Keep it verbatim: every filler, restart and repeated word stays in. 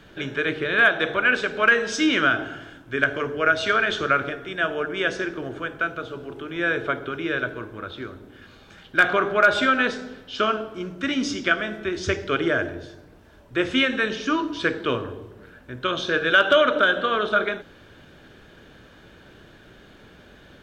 El interés general, de ponerse por encima de las corporaciones, o la Argentina volvía a ser, como fue en tantas oportunidades, factoría de las corporaciones. Las corporaciones son intrínsecamente sectoriales, defienden su sector. Entonces, de la torta de todos los argentinos,